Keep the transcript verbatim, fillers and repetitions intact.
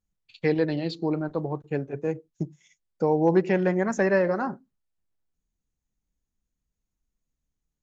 खेले नहीं है, स्कूल में तो बहुत खेलते थे। तो वो भी खेल लेंगे ना, सही रहेगा ना।